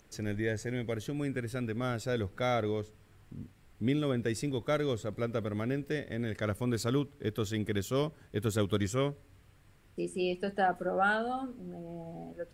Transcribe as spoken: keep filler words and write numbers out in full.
En el día de ayer me pareció muy interesante, más allá de los cargos, mil noventa y cinco cargos a planta permanente en el escalafón de salud. ¿Esto se ingresó? ¿Esto se autorizó? Sí, sí, esto está aprobado. Eh,